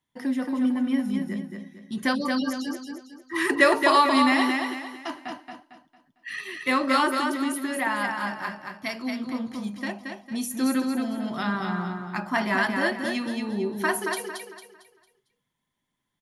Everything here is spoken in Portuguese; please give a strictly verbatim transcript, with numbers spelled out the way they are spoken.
que eu já comi na minha vida. Então, então deu fome, né? Eu gosto, eu gosto de misturar. A, a, a, pego um pão pita, misturo com a, a coalhada e o... Faço tipo... tipo